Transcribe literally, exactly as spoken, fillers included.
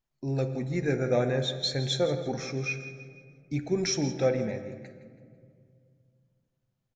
L'acollida de dones sense recursos i consultori mèdic.